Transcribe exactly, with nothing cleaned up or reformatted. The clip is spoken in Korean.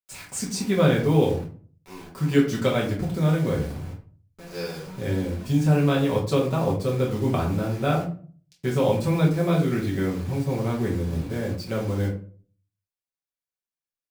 싹 스치기만 해도 그 기업 주가가 이제 폭등하는 거예요. 예, 빈살만이 어쩐다, 어쩐다, 누구 만난다. 그래서 엄청난 테마주를 지금 형성을 하고 있는 건데, 지난번에